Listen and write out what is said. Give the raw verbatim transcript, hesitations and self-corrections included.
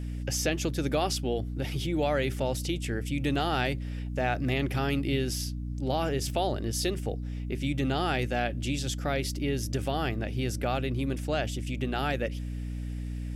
essential to the gospel that you are a false teacher. If you deny that mankind is law is fallen, is sinful, if you deny that Jesus Christ is divine, that he is God in human flesh, if you deny that